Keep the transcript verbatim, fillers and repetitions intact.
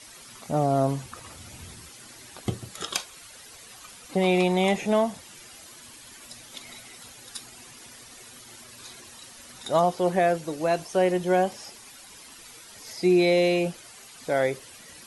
Um, Canadian National also has the website address. C A, sorry,